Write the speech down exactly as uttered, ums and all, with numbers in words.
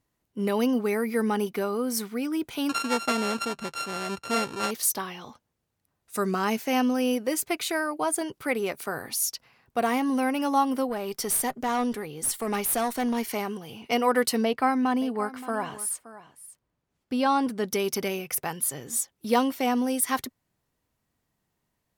Knowing where your money goes really paints your financial picture and current lifestyle. For my family, this picture wasn't pretty at first, but I am learning along the way to set boundaries for myself and my family in order to make our money, make work, our money for work for us. Beyond the day-to-day expenses, young families have to